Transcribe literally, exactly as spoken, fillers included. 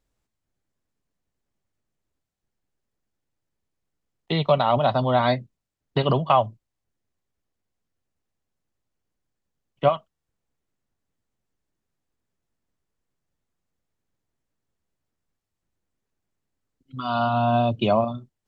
Thế thì con nào mới là samurai? Thế có đúng không? Chốt. Nhưng mà kiểu